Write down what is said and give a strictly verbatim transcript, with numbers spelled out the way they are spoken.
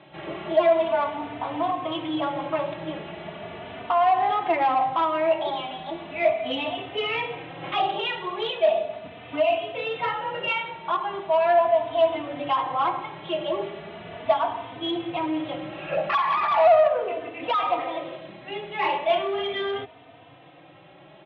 He had like a, a little baby on the front too. Our little girl, our Annie. Your Annie, Spirit? I can't believe it. Where did you say you come from again? Up on the farm up in Camden where they got lots of chickens, ducks, geese, and roosters. Oh! Got it. That's right. Then we know.